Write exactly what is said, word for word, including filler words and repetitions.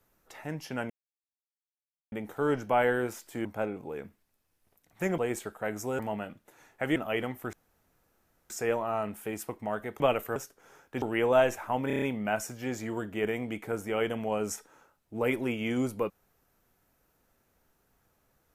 tension on and encourage buyers to competitively. Think of Place or Craigslist for a moment. Have you an item for sale on Facebook Market about it first? Did you realize how many messages you were getting because the item was lightly used but